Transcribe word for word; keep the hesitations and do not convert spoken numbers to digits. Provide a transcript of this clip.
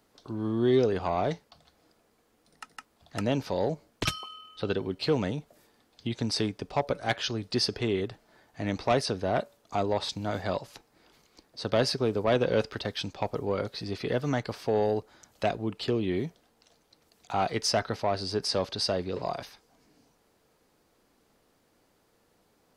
really high and then fall so that it would kill me, you can see the poppet actually disappeared, and in place of that I lost no health. So basically the way the earth protection poppet works is if you ever make a fall that would kill you, uh, it sacrifices itself to save your life.